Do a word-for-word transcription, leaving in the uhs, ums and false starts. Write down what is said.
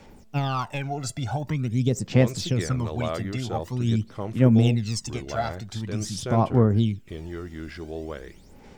Uh, and we'll just be hoping that he gets a chance Once to show again, some of what he can do. Hopefully, you know, manages to get drafted to a decent spot where he in your usual way.